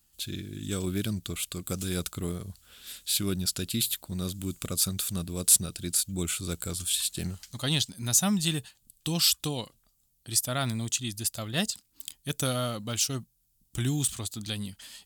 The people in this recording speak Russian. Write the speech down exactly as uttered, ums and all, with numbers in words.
Я уверен, то, что когда я открою сегодня статистику, у нас будет процентов на двадцать, на тридцать больше заказов в системе. Ну, конечно. На самом деле, то, что рестораны научились доставлять, это большой плюс просто для них.